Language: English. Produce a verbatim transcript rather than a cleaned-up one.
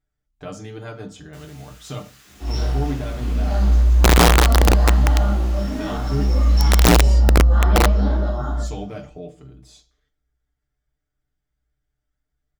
doesn't even have Instagram anymore. So before we dive into that, sold at Whole Foods.